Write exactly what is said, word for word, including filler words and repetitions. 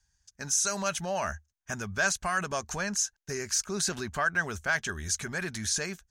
and so much more. And the best part about Quince, they exclusively partner with factories committed to safe,